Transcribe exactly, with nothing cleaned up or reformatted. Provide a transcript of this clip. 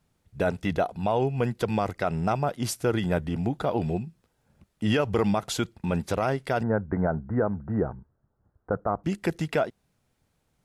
dan tidak mau mencemarkan nama istrinya di muka umum, ia bermaksud menceraikannya dengan diam-diam. Tetapi ketika